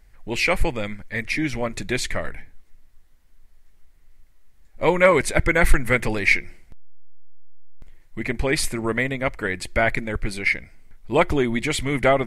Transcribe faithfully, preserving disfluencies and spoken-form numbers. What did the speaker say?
We'll shuffle them and choose one to discard. Oh no, it's epinephrine ventilation! We can place the remaining upgrades back in their position. Luckily, we just moved out of